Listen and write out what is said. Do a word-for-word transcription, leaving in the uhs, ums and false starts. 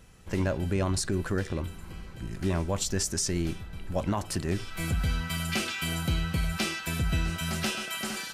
Thing that will be on the school curriculum. You know, watch this to see what not to do.